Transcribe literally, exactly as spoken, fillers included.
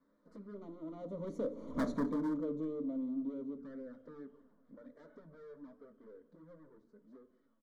মানে ওনারা হয়েছে আজকে টেন্ডুলকার যে মানে ইন্ডিয়া যে তার এত মানে এত বড় মাপের প্লেয়ার কিভাবে হচ্ছে যে